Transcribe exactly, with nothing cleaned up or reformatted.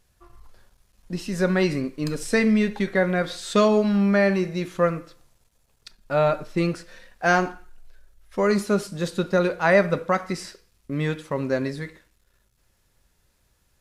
This is amazing. In the same mute you can have so many different uh, things. And for instance, just to tell you, I have the practice mute from Denniswick.